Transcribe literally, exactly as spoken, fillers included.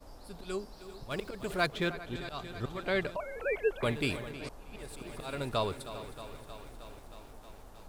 పరిస్థితులు మణికట్టు ఫ్రాక్చర్ లేదా రుమటాయిడ్ వంటి కారణం కావచ్చు.